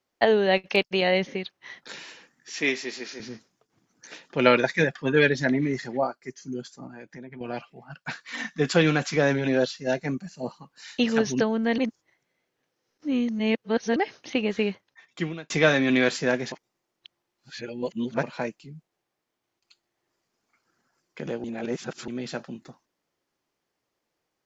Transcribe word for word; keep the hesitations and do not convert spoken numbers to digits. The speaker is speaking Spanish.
La duda quería decir. Sí, sí, sí, sí, sí. Pues la verdad es que después de ver ese anime dije, guau, qué chulo esto, eh, tiene que volar a jugar. De hecho, hay una chica de mi universidad que empezó, Y está a punto, justo uno le... Disney, ¿vos sola? Sigue, sigue. que hubo una chica de mi universidad que se se lo por Haikyuu, que le finaliza anime y se apuntó.